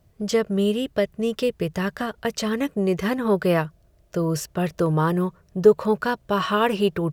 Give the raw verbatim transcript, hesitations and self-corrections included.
जब मेरी पत्नी के पिता का अचानक निधन हो गया तो उस पर तो मानो दुखों का पहाड़ ही टूट